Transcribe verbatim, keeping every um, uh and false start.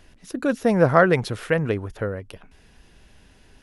It's a good thing the Harlings are friendly with her again.